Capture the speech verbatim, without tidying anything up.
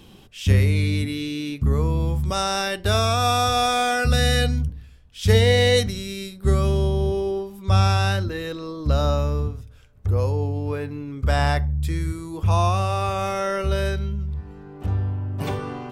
Shady Grove, my darling, Shady Grove, my little love, going back to Harlan.